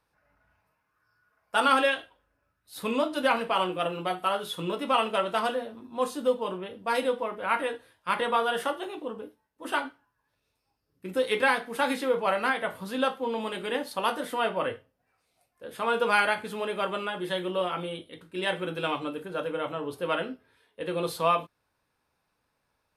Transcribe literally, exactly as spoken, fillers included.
তা না হলে সুন্নত যদি আপনি পালন করেন বা তারা যদি সুন্নতি পালন করবে তাহলে মসজিদেও পড়বে, বাইরেও পড়বে, হাটে হাটে বাজারে সব জায়গায় পড়বে পোশাক। কিন্তু এটা পোশাক হিসেবে পড়ে না, এটা ফজিলতপূর্ণ মনে করে সলাতের সময় পড়ে। সম্মানিত ভাইয়েরা, কিছু মনে করবেন না, বিষয়গুলো আমি একটু ক্লিয়ার করে দিলাম আপনাদেরকে যাতে করে আপনারা বুঝতে পারেন, এতে কোনো সওয়াব